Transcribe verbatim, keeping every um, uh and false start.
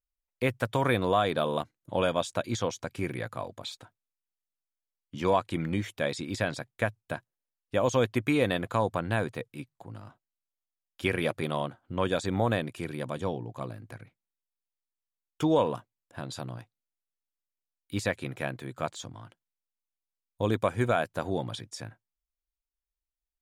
että torin laidalla olevasta isosta kirjakaupasta. Joakim nyhtäisi isänsä kättä ja osoitti pienen kaupan näyteikkunaa. Kirjapinoon nojasi monen kirjava joulukalenteri. Tuolla, hän sanoi. Isäkin kääntyi katsomaan. Olipa hyvä, että huomasit sen.